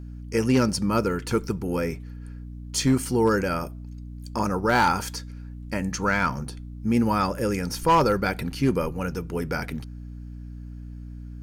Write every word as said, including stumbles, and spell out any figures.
Elian's mother took the boy to Florida on a raft and drowned. Meanwhile, Elian's father back in Cuba wanted the boy back in